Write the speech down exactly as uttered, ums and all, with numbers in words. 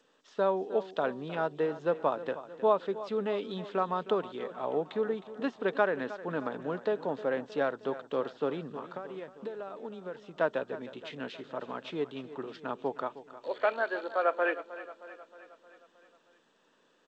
sau oftalmia de zăpadă, o afecțiune inflamatorie a ochiului, despre care ne spune mai multe conferențiar doctor Sorin Macarie de la Universitatea de Medicină și Farmacie din Cluj-Napoca. Oftalmia de zăpadă apare